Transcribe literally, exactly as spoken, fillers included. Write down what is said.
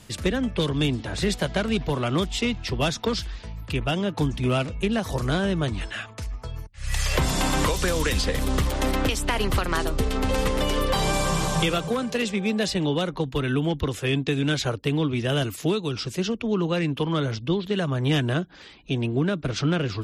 Esperan tormentas esta tarde y por la noche, chubascos que van a continuar en la jornada de mañana. COPE Ourense. Estar informado. Evacúan tres viviendas en Obarco por el humo procedente de una sartén olvidada al fuego. El suceso tuvo lugar en torno a las dos de la mañana y ninguna persona resultó